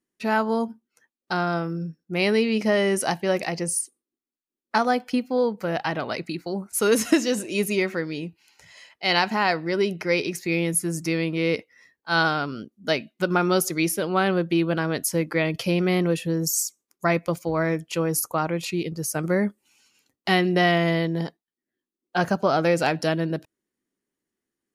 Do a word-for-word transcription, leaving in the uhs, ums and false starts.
travel, um, mainly because I feel like I just, I like people, but I don't like people. So this is just easier for me. And I've had really great experiences doing it. Um, like the, my most recent one would be when I went to Grand Cayman, which was right before Joy's squad retreat in December. And then a couple others I've done in the